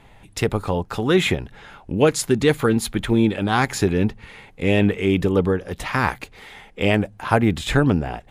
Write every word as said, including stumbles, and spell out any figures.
typical collision. What's the difference between an accident and a deliberate attack? And how do you determine that?